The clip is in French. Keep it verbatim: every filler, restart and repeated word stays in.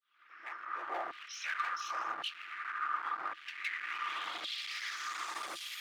cinquante-cinq